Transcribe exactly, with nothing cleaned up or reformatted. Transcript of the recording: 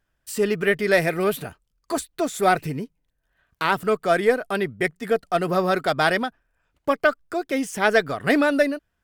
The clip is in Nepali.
सेलिब्रेटीलाई हेर्नुहोस् न, कस्तो स्वार्थी नि! आफ्नो करियर अनि व्यक्तिगत अनुभवहरूका बारेमा पटक्क केही साझा गर्नै मान्दैनन्।